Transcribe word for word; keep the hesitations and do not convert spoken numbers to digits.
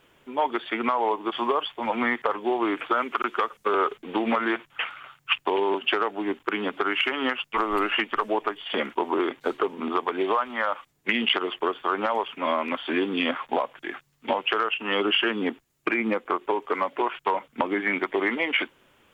Много сигналов от государства, но мы, торговые центры, как-то думали, что вчера будет принято решение, что разрешить работать всем, чтобы это заболевание меньше распространялось на население Латвии. Но вчерашнее решение принято только на то, что магазин, который меньше